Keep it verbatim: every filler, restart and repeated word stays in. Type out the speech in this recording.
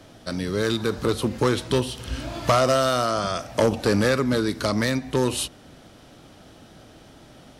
A nivel de presupuestos para obtener medicamentos